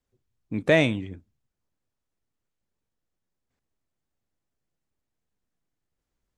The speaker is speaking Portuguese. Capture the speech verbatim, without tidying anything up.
Entende?